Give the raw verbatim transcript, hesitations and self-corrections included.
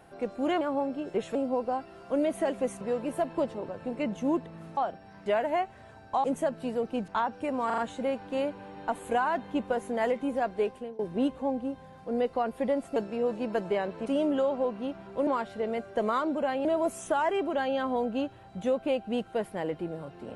कि पूरे होंगी, रिश्वत होगा, उनमें सेल्फ स्टेबिलिटी होगी, सब कुछ होगा, क्योंकि झूठ और जड़ है। और इन सब चीजों की आपके मुआशरे के अफराद की पर्सनैलिटीज आप देख लें, वो वीक होंगी, उनमें कॉन्फिडेंस भी होगी, बददियानती, टीम लो होगी, उन मुआशरे में तमाम बुराइयों में वो सारी बुराइयां होंगी जो कि एक वीक पर्सनैलिटी में होती हैं।